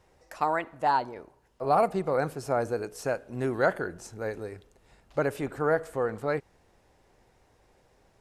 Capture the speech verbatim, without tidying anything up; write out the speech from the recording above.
Current value. A lot of people emphasize that it set new records lately, but if you correct for inflation,